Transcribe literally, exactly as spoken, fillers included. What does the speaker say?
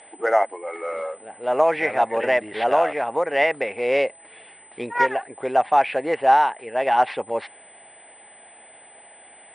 superato dal... La, la, logica vorrebbe, la logica vorrebbe che in quella, in quella fascia di età il ragazzo possa